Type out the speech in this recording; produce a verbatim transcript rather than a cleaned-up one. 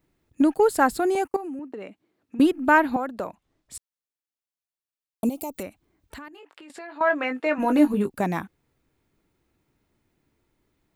ᱱᱩᱠᱩ ᱥᱟᱥᱚᱱᱤᱭᱟᱹ ᱠᱚ ᱢᱩᱫᱽᱨᱮ ᱢᱤᱫ ᱵᱟᱨ ᱦᱚᱲ ᱫᱚ ᱢᱚᱱᱮ ᱠᱟᱛᱮ ᱛᱷᱟᱹᱱᱤᱛ ᱠᱤᱥᱟᱹᱬ ᱦᱚᱲ ᱢᱮᱱᱛᱮ ᱢᱚᱱᱮ ᱦᱩᱭᱩᱜ ᱠᱟᱱᱟ ᱾